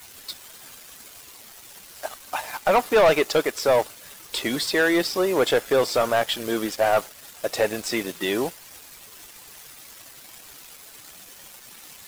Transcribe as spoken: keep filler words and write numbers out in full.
I don't feel like it took itself too seriously, which I feel some action movies have a tendency to do.